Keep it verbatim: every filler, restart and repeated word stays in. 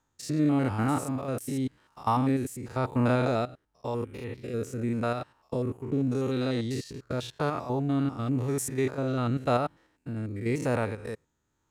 ಕೃಷಿ ಮಾಡಿ ಹಣ ಸಂಪಾದಿಸಿ ಆಮೇಲೆ ಸಿಕ್ಕಾಕೊಂಡಾಗ ಅವ್ರ ಕೆಲಸದಿಂದ ಅವ್ರ ಕುಟುಂಬದವರೆಲ್ಲ ಎಷ್ಟು ಕಷ್ಟ ಅವಮಾನ ಅನುಭವಿಸಬೇಕಲ್ಲ ಅಂತ ನನಗೆ ಬೇಸರ ಆಗುತ್ತೆ.